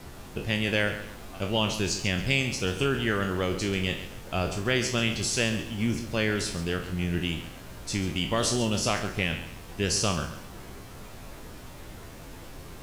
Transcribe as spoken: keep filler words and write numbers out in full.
the Peña there have launched this campaign. It's their third year in a row doing it uh, to raise money to send youth players from their community to the Barcelona soccer camp this summer.